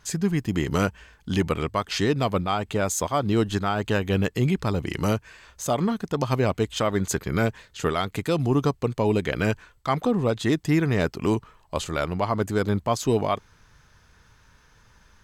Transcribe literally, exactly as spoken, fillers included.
සිදුවී තිබීම ලිබරල් පක්ෂයේ නවනායකයා සහ නියෝජ්‍යනායකයා ගැන එඟි පලවීම සරණාගත භාවය අපේක්ෂාවෙන් සිටින ශ්‍රී ලාංකික මුරුගප්පන් පවුල ගැන කම්කරු රජයේ තීරණය ඇතුළු ඔස්ට්‍රේලියානු මහමැතිවරණයෙන් පසුව වාර්තා